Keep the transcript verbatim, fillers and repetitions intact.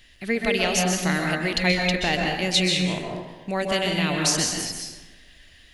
Everybody else in the farm had retired to bed as usual, more than an hour since.